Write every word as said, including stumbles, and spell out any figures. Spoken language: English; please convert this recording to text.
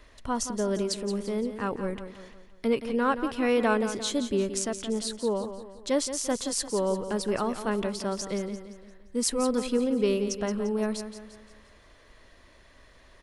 possibilities from within outward, and it cannot be carried on as it should be except in a school, just such a school as we all find ourselves in, this world of human beings by whom we are